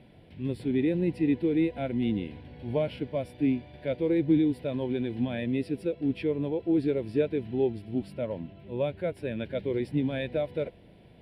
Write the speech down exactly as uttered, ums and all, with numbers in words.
на суверенной территории Армении. Ваши посты, которые были установлены в мае месяце у Черного озера, взяты в блок с двух сторон. Локация, на которой снимает автор,